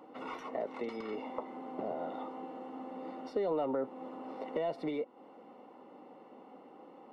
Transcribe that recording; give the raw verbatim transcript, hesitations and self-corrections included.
at the uh, serial number. It has to be